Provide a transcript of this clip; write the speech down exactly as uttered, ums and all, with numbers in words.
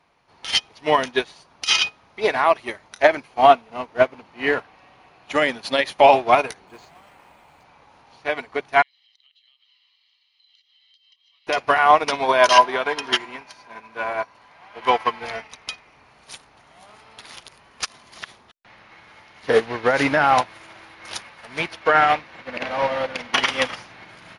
It's more than just being out here, having fun, you know, grabbing a beer, enjoying this nice fall weather, just, just having a good time. That brown, and then we'll add all the other ingredients, and uh, we'll go from there. Okay, we're ready now. Our meat's brown. We're going to add all our other ingredients.